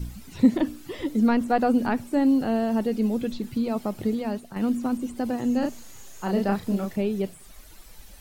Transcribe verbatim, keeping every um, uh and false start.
Ich meine, zweitausendachtzehn äh, hat er die MotoGP auf Aprilia als einundzwanzigster beendet. Alle dachten, okay, jetzt